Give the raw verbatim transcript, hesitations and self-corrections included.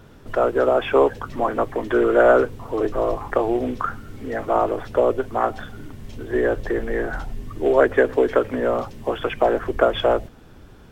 A tárgyalások mai napon dől el, hogy a tagunk milyen választ ad. MÁZ zé er té-nél óhajtja folytatni a vastas pályafutását.